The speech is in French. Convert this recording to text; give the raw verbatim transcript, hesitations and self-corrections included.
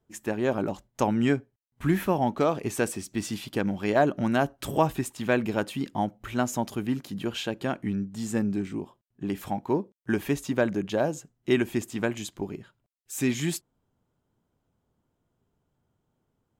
extérieur, alors tant mieux. Plus fort encore, et ça c'est spécifique à Montréal, on a trois festivals gratuits en plein centre-ville qui durent chacun une dizaine de jours. Les Franco, le Festival de Jazz et le Festival Juste pour Rire. C'est juste